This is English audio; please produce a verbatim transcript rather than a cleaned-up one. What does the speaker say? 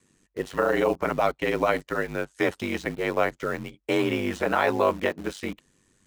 It's very open about gay life during the fifties and gay life during the eighties, and I love getting to see